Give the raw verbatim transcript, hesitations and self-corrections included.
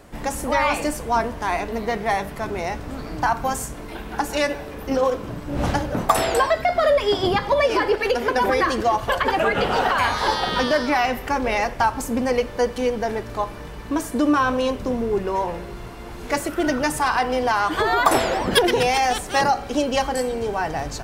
Kasi there was this one time, nagda-drive kami, mm-hmm. tapos, as in, load. Bakit ka parang naiiyak? Oh my God, yung pinig mata mo na. Nag-vertigo ako. Ah, nag-vertigo ka. Nagda-drive kami, tapos binaliktad ko yung damit ko. Mas dumami yung tumulong. Kasi pinagnasaan nila ako. Yes, pero hindi ako naniniwala siya.